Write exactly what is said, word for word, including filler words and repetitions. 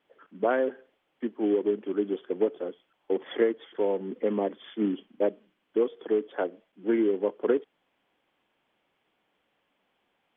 by people who are going to register voters or threats from M R C, that those threats have really evaporated.